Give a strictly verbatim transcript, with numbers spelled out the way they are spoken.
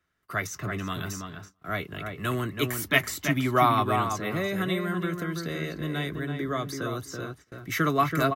Christ coming, Christ among, coming us. among us. All right, like, All right. no one no expects, expects to be robbed. We don't say, hey, honey, remember Thursday at midnight, we're going to be robbed, so let's uh, be sure to lock up.